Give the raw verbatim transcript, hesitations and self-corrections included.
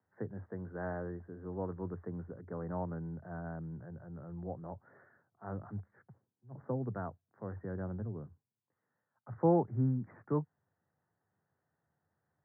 fitness things there. There's, there's a lot of other things that are going on and um, and, and, and whatnot. I, I'm not sold about Forestiero down the middle though. I thought he struggled.